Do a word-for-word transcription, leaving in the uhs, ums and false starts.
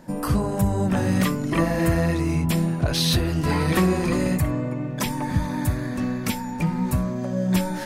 come ieri a scegliere